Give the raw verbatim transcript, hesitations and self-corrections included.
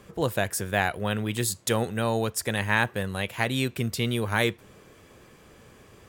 ripple effects of that when we just don't know what's going to happen. Like, how do you continue hype